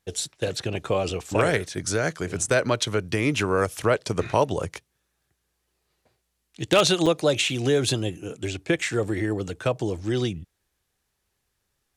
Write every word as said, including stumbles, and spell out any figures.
it's that's going to cause a fire. Right, exactly. If yeah. it's that much of a danger or a threat to the public. It doesn't look like she lives in a, there's a picture over here with a couple of really